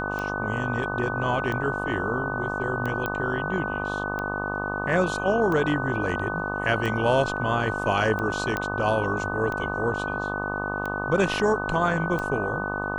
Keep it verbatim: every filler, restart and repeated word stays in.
when it did not interfere with their military duties. As already related, having lost my five or six dollars worth of horses, but a short time before,